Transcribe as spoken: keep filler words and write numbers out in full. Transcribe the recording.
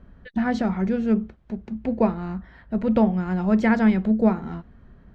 他小孩就是不不不管啊，呃不懂啊，然后家长也不管啊。